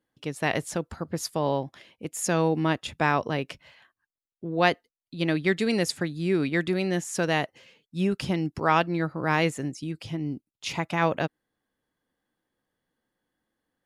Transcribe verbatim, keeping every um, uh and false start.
is that it's so purposeful. It's so much about like what, you know, you're doing this for you. You're doing this so that you can broaden your horizons. You can check out a